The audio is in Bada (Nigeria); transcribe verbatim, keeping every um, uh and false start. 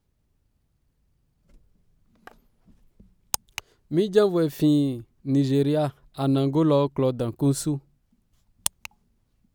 Mijam voi fi nigeria anangu lok cloth dan kunsu.